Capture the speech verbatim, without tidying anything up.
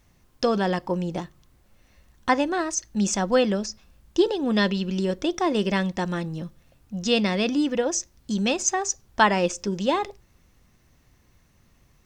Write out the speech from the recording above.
toda la comida. Además, mis abuelos tienen una biblioteca de gran tamaño, llena de libros y mesas para estudiar.